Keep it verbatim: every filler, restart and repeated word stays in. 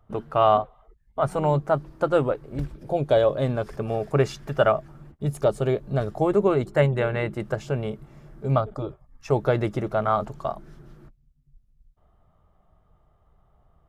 とか、まあそのた例えば今回は縁なくてもこれ知ってたらいつかそれなんかこういうところ行きたいんだよねって言った人にうまく紹介できるかなとか。